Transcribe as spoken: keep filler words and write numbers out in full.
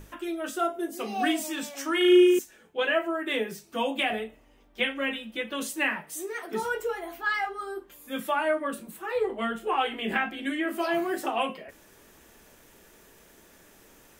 or something, some yeah. Reese's Trees, whatever it is, go get it. Get ready, get those snacks. Go enjoy the fireworks. The fireworks, fireworks? Wow, you mean Happy New Year fireworks? Oh, okay.